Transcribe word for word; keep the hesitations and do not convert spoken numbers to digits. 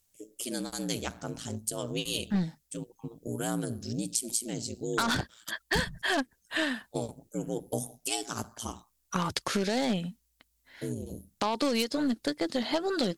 좋기는 한데 약간 단점이 응. 좀 오래 하면 눈이 침침해지고 아, 어 그리고 어깨가 아파. 아, 그래? 어, 나도 예전에 뜨개질 해본 적